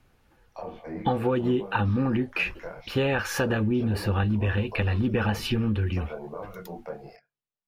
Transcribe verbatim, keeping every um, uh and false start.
Envoyé à Montluc, Pierre Sadawi ne sera libéré qu'à la libération de Lyon.